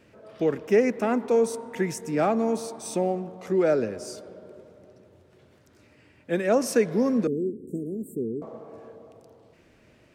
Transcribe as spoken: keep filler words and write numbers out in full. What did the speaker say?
¿Por qué tantos cristianos son crueles? En el segundo Corintios,